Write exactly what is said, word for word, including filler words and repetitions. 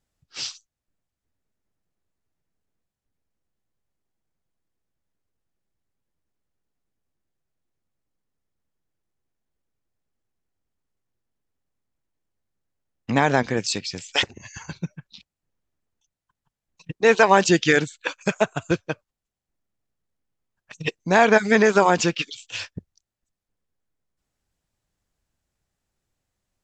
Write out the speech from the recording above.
Nereden kredi çekeceğiz? Ne zaman çekiyoruz? Nereden ve ne zaman çekiyoruz?